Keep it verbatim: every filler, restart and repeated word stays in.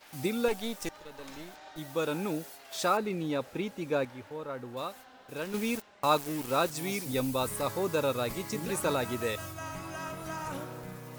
ದಿಲ್ಲಗಿ ಚಿತ್ರದಲ್ಲಿ ಇಬ್ಬರನ್ನೂ ಶಾಲಿನಿಯ ಪ್ರೀತಿಗಾಗಿ ಹೋರಾಡುವ ರಣವೀರ್ ಹಾಗೂ ರಾಜ್ವೀರ್ ಎಂಬ ಸಹೋದರರಾಗಿ ಚಿತ್ರಿಸಲಾಗಿದೆ.